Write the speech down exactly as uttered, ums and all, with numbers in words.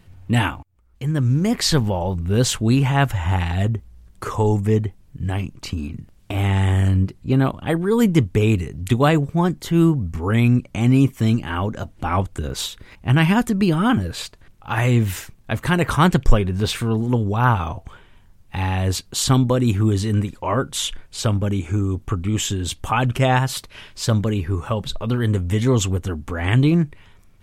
Now, in the mix of all this, we have had covid nineteen. And, you know, I really debated, do I want to bring anything out about this? And I have to be honest, I've I've kind of contemplated this for a little while as somebody who is in the arts, somebody who produces podcasts, somebody who helps other individuals with their branding.